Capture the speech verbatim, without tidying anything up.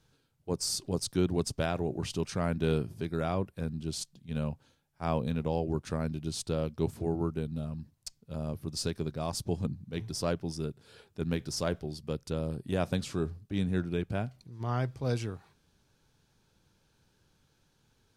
what's what's good, what's bad, what we're still trying to figure out, and just, you know, how in it all we're trying to just uh, go forward and um, uh, for the sake of the gospel and make disciples that, that make disciples. But, uh, yeah, thanks for being here today, Pat. My pleasure.